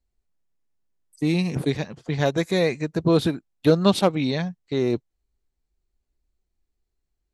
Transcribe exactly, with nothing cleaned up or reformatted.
Sí, fija- fíjate que, ¿qué te puedo decir? Yo no sabía que